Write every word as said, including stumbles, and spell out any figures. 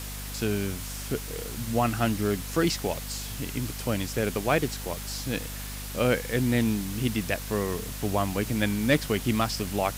sort of one hundred free squats in between instead of the weighted squats. Uh, and then he did that for for one week, and then the next week he must have like